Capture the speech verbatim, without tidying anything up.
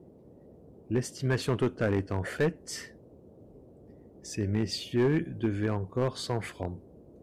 L'estimation totale étant faite, ces messieurs devaient encore cent francs.